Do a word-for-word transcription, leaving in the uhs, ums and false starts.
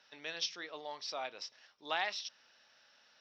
ministry alongside us. Last